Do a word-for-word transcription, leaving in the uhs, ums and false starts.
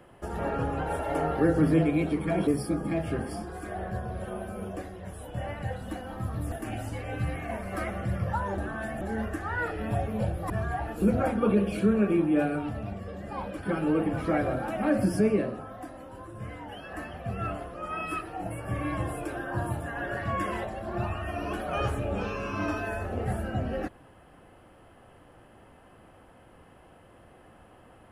Representing education is Saint Patrick's. Look like look at Trinity, yeah. Kind of looking trailer. Nice to see you.